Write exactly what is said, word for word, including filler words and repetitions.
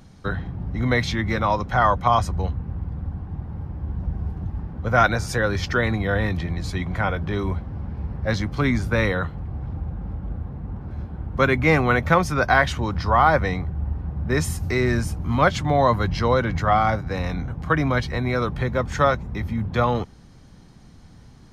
You can make sure you're getting all the power possible without necessarily straining your engine, so you can kind of do as you please there. But again, when it comes to the actual driving, this is much more of a joy to drive than pretty much any other pickup truck if you don't